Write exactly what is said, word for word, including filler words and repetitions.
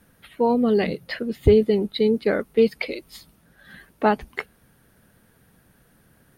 Formerly to season ginger biscuits, but